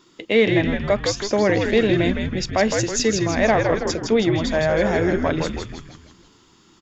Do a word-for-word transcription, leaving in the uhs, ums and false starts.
Eelnenud kaks story-filmi, mis paistsid silma erakordse tuimuse ja üheülbalisusega.